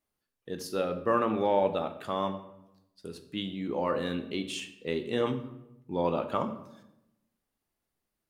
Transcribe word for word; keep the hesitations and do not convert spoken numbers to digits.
It's uh, burnham law dot com. So it's B U R N H A M law dot com.